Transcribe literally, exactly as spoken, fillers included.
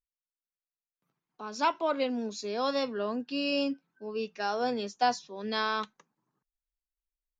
Pasa por el Museo de Brooklyn, ubicado en esta zona.